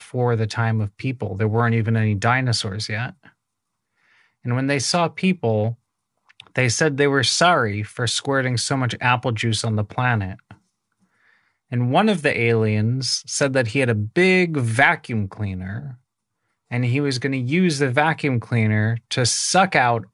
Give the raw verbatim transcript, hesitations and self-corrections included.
before the time of people. There weren't even any dinosaurs yet. And when they saw people, they said they were sorry for squirting so much apple juice on the planet. And one of the aliens said that he had a big vacuum cleaner, and he was going to use the vacuum cleaner to suck out